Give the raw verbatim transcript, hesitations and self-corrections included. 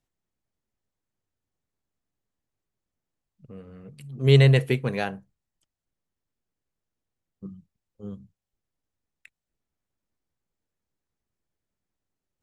อืมมีใน Netflix เหมือนกันอืมอืม